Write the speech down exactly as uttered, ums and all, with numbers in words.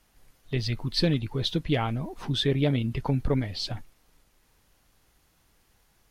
L'esecuzione di questo piano fu seriamente compromessa.